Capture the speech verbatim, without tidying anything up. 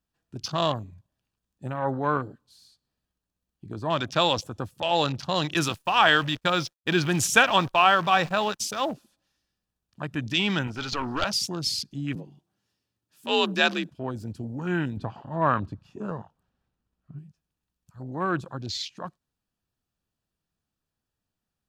the tongue, and our words. He goes on to tell us that the fallen tongue is a fire because it has been set on fire by hell itself. Like the demons, it is a restless evil, full of deadly poison to wound, to harm, to kill. Right? Our words are destructive.